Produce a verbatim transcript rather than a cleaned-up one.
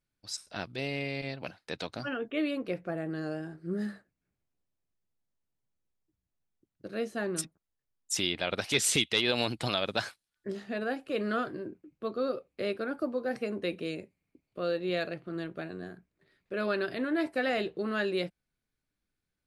Vamos a ver. Bueno, te toca. Bueno, qué bien que es para nada. Re sano. Sí, la verdad es que sí, te ayuda un montón, la verdad. La verdad es que no, poco, eh, conozco poca gente que podría responder para nada. Pero bueno, en una escala del uno al diez.